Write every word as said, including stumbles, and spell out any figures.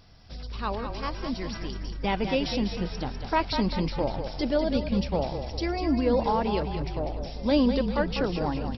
power passenger seat, navigation system, traction control, stability control, steering wheel audio controls, lane departure warning,